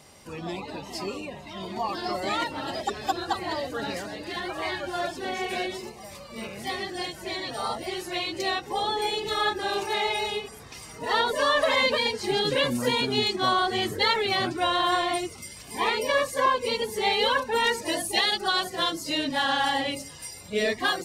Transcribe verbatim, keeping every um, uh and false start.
We make a tea and walk around over here. Santa led Santa all his reindeer pulling on the reins. Bells are ringing, children singing, all is merry and bright. Hang your stocking and say your prayers, 'cause Santa Claus comes tonight. Here comes